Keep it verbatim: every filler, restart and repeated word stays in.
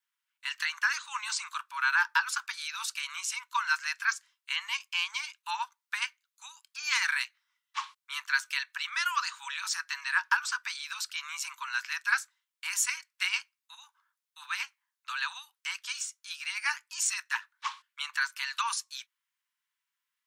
El treinta de junio se incorporará a los apellidos que inicien con las letras N, Ñ, O, P, Q y R, mientras que el primero de julio se atenderá a los apellidos que inicien con las letras S, T, U, V, W, X, Y y Z, mientras que el dos y